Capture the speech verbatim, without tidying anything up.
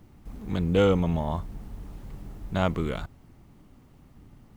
เหมือนเดิมอะหมอน่าเบื่อ